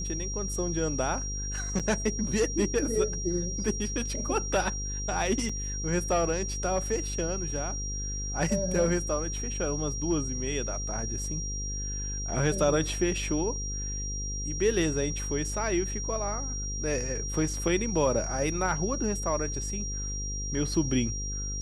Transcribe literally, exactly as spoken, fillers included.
não tinha nem condição de andar. Aí, beleza, deixa eu te contar. Aí o restaurante tava fechando já. Aí é. até o restaurante fechou, era umas duas e meia da tarde, assim. Aí o restaurante é. fechou e beleza, a gente foi, saiu, ficou lá, né, foi, foi indo embora. Aí na rua do restaurante, assim, meu sobrinho